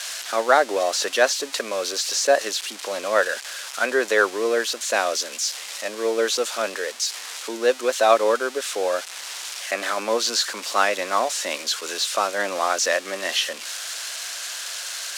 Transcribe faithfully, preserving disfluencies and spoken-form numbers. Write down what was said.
how Raguel suggested to Moses to set his people in order, under their rulers of thousands and rulers of hundreds, who lived without order before, and how Moses complied in all things with his father-in-law's admonition.